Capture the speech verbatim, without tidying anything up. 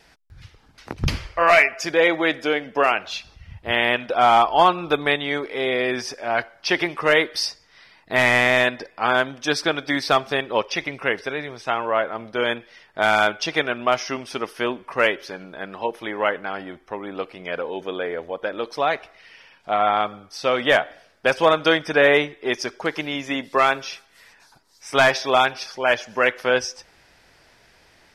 All right, today we're doing brunch. And uh, on the menu is uh, chicken crepes. And I'm just going to do something, or chicken crepes, that doesn't even sound right. I'm doing uh, chicken and mushroom sort of filled crepes. And, and hopefully right now you're probably looking at an overlay of what that looks like. Um, so yeah, that's what I'm doing today. It's a quick and easy brunch slash lunch slash breakfast.